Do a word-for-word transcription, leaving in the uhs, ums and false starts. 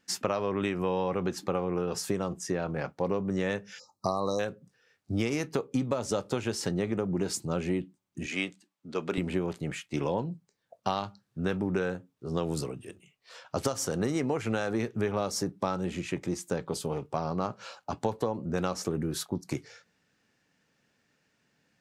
spravodlivo, robiť spravodlivo s financiami a podobne, ale nie je to iba za to, že sa niekto bude snažiť žiť dobrým životním štýlom a nebude znovu zrodený. A zase není možné vyhlásit Pána Ježíše Krista jako svého pána a potom nenásledují skutky.